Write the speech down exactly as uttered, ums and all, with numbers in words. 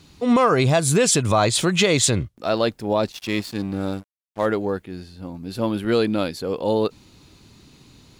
Murray has this advice for Jason. I like to watch Jason uh, hard at work at his home. His home is really nice. So all,